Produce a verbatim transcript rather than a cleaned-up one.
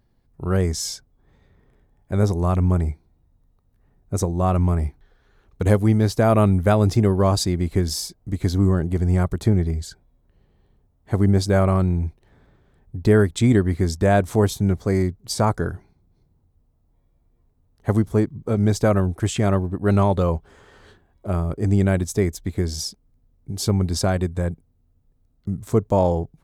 race. And that's a lot of money. That's a lot of money. But have we missed out on Valentino Rossi because because we weren't given the opportunities? Have we missed out on Derek Jeter because dad forced him to play soccer? Have we played, uh, missed out on Cristiano Ronaldo uh, in the United States because someone decided that football